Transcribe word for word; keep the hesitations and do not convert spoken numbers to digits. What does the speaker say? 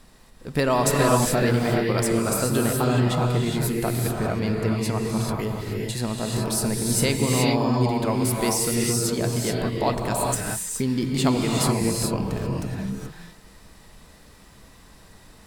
Però spero di fare di meglio con la seconda stagione, alla luce anche dei risultati, perché veramente mi sono accorto che ci sono tante persone che mi seguono, mi ritrovo spesso nei consigliati di Apple Podcast, quindi diciamo che ne sono molto contento.